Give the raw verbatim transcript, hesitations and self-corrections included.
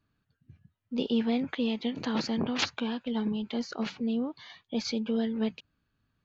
The event created thousands of square kilometers of new residual wetland.